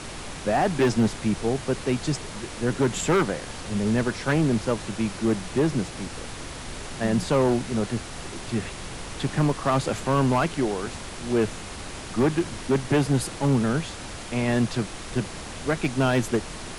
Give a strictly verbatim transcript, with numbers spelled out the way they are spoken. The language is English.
bad business people, but they just, they're good surveyors, and they never train themselves to be good business people. And so, you know, to, to, to come across a firm like yours with good, good business owners, and to, to recognize that